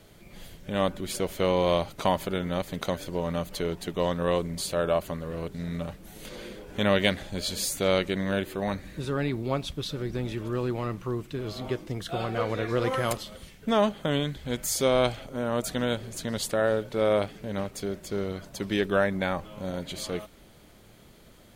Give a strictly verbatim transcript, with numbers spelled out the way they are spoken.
you know, we still feel uh, confident enough and comfortable enough to, to go on the road and start off on the road. And, uh, you know, again, it's just uh, getting ready for one. Is there any one specific things you really want to improve to get things going now when it really counts? No, I mean, it's, uh, you know, it's going to it's gonna start, uh, you know, to, to, to be a grind now, uh, just like